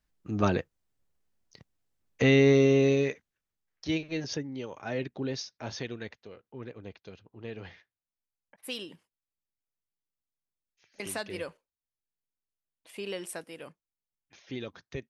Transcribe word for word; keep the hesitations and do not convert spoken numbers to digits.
Vale. Eh, ¿quién enseñó a Hércules a ser un Héctor? Un, un Héctor, un héroe. Phil. El ¿Phil qué? sátiro. Phil el sátiro. Filoctetes.